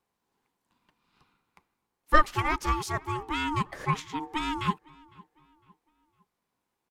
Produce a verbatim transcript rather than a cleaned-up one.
Folks, can I tell you something? Being a Christian, being a